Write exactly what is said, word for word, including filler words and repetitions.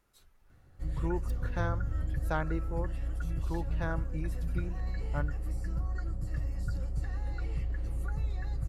Crookham, Sandyford, Crookham Eastfield, and